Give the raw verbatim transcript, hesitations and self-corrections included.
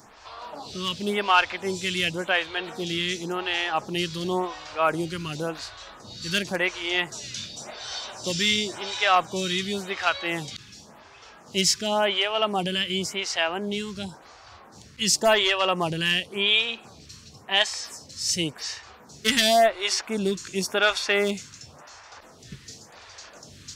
तो अपनी ये मार्केटिंग के लिए, एडवर्टाइजमेंट के लिए इन्होंने अपने ये दोनों गाड़ियों के मॉडल्स इधर खड़े किए हैं। तो भी इनके आपको रिव्यूज़ दिखाते हैं। इसका ये वाला मॉडल है ई सी सेवन न्यू का, इसका ये वाला मॉडल है ई एस सिक्स। ये है इसकी लुक इस तरफ से।